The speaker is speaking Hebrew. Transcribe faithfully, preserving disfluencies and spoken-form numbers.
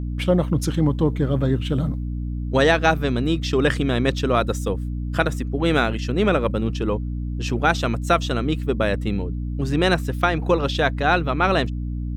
כשאנחנו צריכים אותו כרב העיר שלנו. הוא היה רב ומנהיג שהולך עם האמת שלו עד הסוף. אחד הסיפורים הראשונים על הרבנות שלו, זה שהוא ראה שהמצב של המקווה בעייתי מאוד. הוא זימן אספה עם כל ראשי הקהל ואמר להם,